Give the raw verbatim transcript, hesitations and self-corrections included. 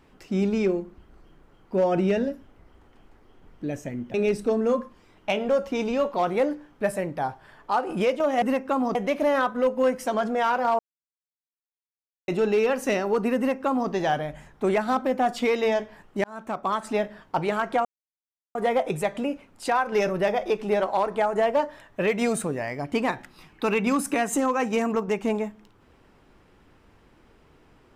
एंडोथीलियोकोरियल placenta, इसको हम लोग एंडोथीलियोकोरियल प्लेसेंटा। अब ये जो है धीरे कम होता है, देख रहे हैं आप लोग को, एक समझ में आ रहा हो, जो लेयर्स हैं वो धीरे धीरे कम होते जा रहे हैं। तो यहाँ पे था छह लेयर, यहाँ था पांच लेयर, अब यहाँ क्या हो जाएगा, एग्जैक्टली चार लेयर हो जाएगा, एक लेयर और क्या हो जाएगा, रिड्यूस हो जाएगा। ठीक है, तो रिड्यूस कैसे होगा ये हम लोग देखेंगे।